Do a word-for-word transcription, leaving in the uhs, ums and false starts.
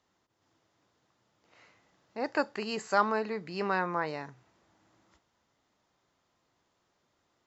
это ты самая любимая моя